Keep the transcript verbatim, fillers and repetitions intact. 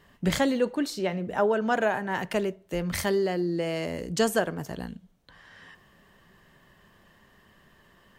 بخلي له كل شيء. يعني أول مرة أنا أكلت مخلل جزر مثلا،